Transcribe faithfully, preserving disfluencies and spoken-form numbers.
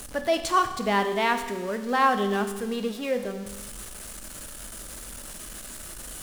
but they talked about it afterward, loud enough for me to hear them.